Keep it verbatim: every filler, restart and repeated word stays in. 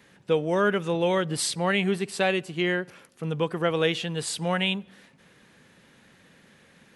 the word of the Lord this morning. Who's excited to hear from the book of Revelation this morning?